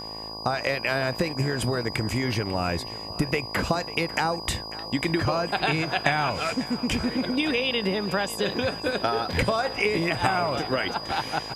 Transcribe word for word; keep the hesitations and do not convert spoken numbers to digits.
Uh, and, and I think here's where the confusion lies. Did they cut it out? You can do cut both. it out. You hated him, Preston. Uh, cut it, it out. out. Right.